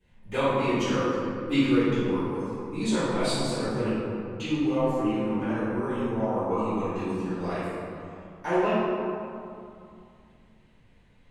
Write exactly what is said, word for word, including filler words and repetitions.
Don't be a jerk. Be great to work with. These are lessons that are going to do well for you no matter where you are or what you want to do with your life. I like